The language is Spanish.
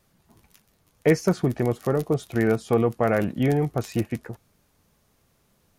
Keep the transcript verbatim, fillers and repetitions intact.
Estas últimas fueron construidas solo para el Union Pacific.